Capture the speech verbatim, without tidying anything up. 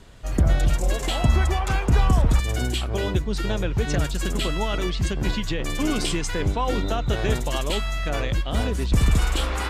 Acolo unde, cum spuneam, Elveția în această grupă nu a reușit să câștige. Plus este faultată de Balog, care are deja...